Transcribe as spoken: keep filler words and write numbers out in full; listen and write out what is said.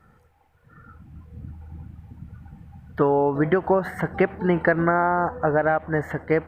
तो वीडियो को स्किप नहीं करना। अगर आपने स्किप